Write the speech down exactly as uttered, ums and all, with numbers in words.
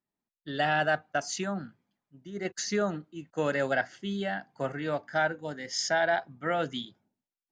La adaptación, dirección y coreografía corrió a cargo de Sarah Brody.